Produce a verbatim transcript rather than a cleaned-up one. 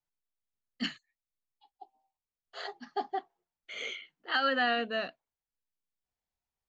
Tahu tahu tahu.